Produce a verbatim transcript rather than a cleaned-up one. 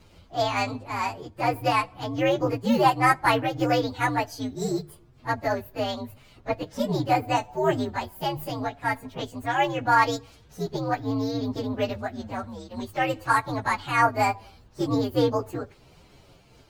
And uh, it does that, and you're able to do that not by regulating how much you eat of those things, but the kidney does that for you by sensing what concentrations are in your body, keeping what you need, and getting rid of what you don't need. And we started talking about how the kidney is able to